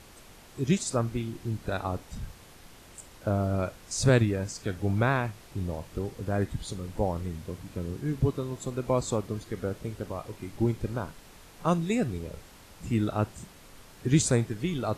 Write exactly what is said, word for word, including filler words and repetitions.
Ryssland vill inte att uh, Sverige ska gå med i NATO, och det här är typ som en varning. De skickar någon ubåt eller något sånt. Det är bara så att de ska börja tänka bara, okej, okay, gå inte med. Anledningen till att Ryssland inte vill att